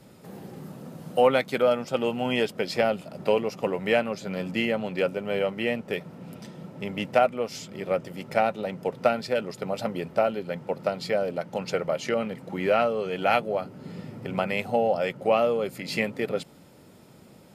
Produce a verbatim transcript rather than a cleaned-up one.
Hola, quiero dar un saludo muy especial a todos los colombianos en el Día Mundial del Medio Ambiente, invitarlos y ratificar la importancia de los temas ambientales, la importancia de la conservación, el cuidado del agua, el manejo adecuado, eficiente y responsable